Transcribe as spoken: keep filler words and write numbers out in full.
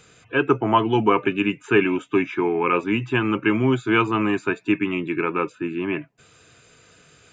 Это помогло бы определить цели устойчивого развития, напрямую связанные со степенью деградации земель.